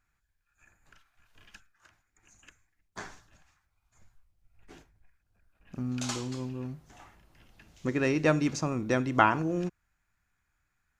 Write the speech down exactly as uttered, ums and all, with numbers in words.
Ừ, đúng đúng đúng. Mấy cái đấy đem đi xong rồi đem đi bán cũng